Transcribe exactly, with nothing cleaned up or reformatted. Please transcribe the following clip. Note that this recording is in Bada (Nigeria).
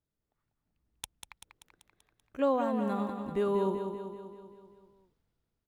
Kloan no beo